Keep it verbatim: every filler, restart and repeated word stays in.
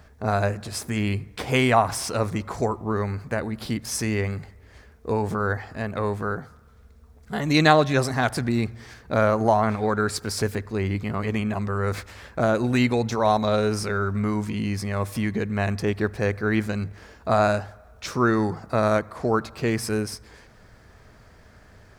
uh, just the chaos of the courtroom that we keep seeing over and over. And the analogy doesn't have to be uh, Law and Order specifically, you know, any number of uh, legal dramas or movies, you know, A Few Good Men, take your pick, or even uh, true uh, court cases.